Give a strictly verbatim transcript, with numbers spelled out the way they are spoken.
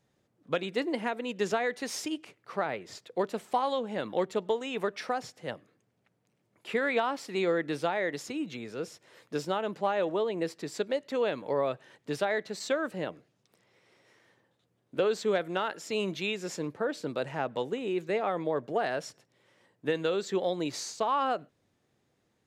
But he didn't have any desire to seek Christ or to follow him or to believe or trust him. Curiosity or a desire to see Jesus does not imply a willingness to submit to him or a desire to serve him. Those who have not seen Jesus in person but have believed, they are more blessed than those who only saw